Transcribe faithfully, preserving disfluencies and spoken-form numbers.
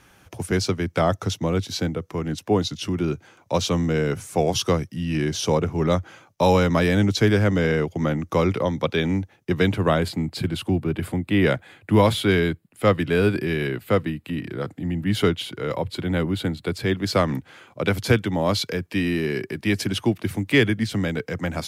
professor ved Dark Cosmology Center på Niels Bohr Instituttet, og som øh, forsker i øh, sorte huller. Og øh, Marianne, nu taler jeg her med Roman Gold om, hvordan Event Horizon-teleskopet det fungerer. Du har også, øh, før vi lavede, øh, før vi gik, eller, i min research øh, op til den her udsendelse, der talte vi sammen, og der fortalte du mig også, at det, det her teleskop, det fungerer lidt ligesom, at man har